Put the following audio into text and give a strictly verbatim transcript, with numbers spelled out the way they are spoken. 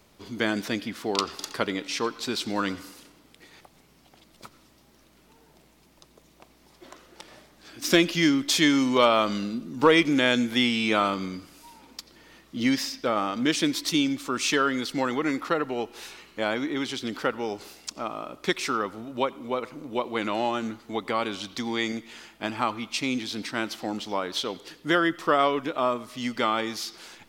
Ben, thank you for cutting it short this morning. Thank you to um, Braden and the um, youth uh, missions team for sharing this morning. What an incredible, yeah, it was just an incredible uh, picture of what, what, what went on, what God is doing, and how he changes and transforms lives. So very proud of you guys.